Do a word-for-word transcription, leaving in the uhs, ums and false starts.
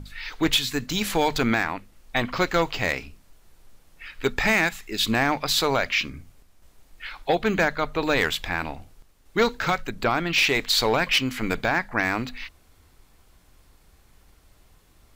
which is the default amount, and click OK. The path is now a selection. Open back up the Layers panel. We'll cut the diamond-shaped selection from the background